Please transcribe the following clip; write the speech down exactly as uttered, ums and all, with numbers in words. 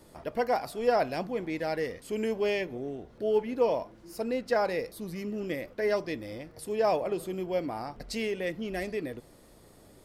The Paka Suya, Lampu and Bedade, Sunuwego, Bobido, Sanejare, Suzi Mune, Tayotene, Suya, Alu Sunuwema, Chile, Nina in the net.